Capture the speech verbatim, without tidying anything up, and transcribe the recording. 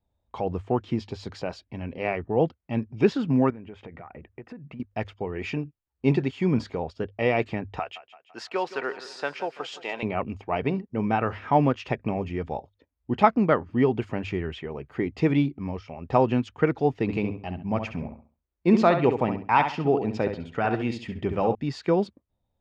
called The Four Keys to Success in an A I World. And this is more than just a guide. It's a deep exploration into the human skills that A I can't touch, the skills that are essential for standing out and thriving, no matter how much technology evolves. We're talking about real differentiators here, like creativity, emotional intelligence, critical thinking, and much more. Inside, you'll find actionable insights and strategies to develop these skills,